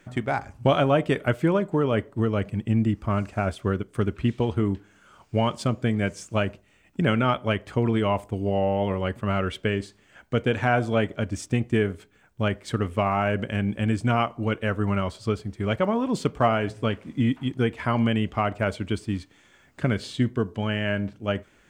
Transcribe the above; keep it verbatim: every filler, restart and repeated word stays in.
too bad. Well, I like it. I feel like we're like we're like an indie podcast where the, for the people who want something that's like, you know, not like totally off the wall or like from outer space, but that has like a distinctive like sort of vibe and and is not what everyone else is listening to. Like I'm a little surprised like you, you, like how many podcasts are just these kind of super bland, like